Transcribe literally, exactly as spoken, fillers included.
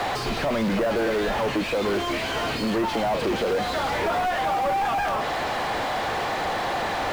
coming together to help each other and reaching out to each other.